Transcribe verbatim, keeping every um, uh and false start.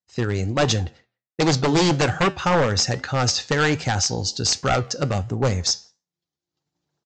theory and legend, it was believed that her powers had caused fairy castles to sprout above the waves.